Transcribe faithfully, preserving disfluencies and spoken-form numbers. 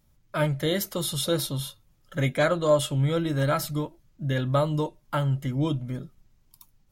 Ante estos sucesos, Ricardo asumió el liderazgo del bando anti-Woodville.